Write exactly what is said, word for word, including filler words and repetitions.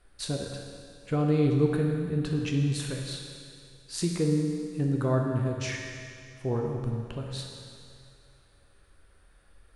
said it. Johnny looking into Jeannie's face, seeking in the garden hedge for an open place.